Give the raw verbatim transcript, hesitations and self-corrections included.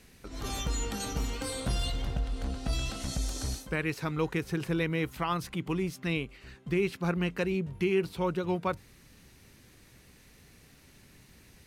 Paris हमलों के सिलसिले में फ्रांस की पुलिस ने देश भर में करीब डेढ़ सौ जगहों पर